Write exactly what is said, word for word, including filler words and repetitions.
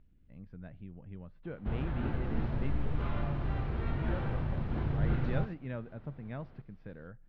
things and that he he wants to do it. Maybe it is maybe right. The other, you know, that's something else to consider